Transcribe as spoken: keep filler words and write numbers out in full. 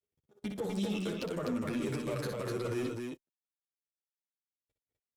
இப்பகுதியில் எட்டப்படும் எதிர்பார்க்கப்படுகிறது.